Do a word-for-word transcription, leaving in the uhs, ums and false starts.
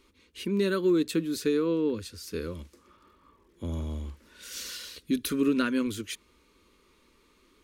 힘내라고 외쳐주세요 하셨어요. 어, 유튜브로 남영숙 씨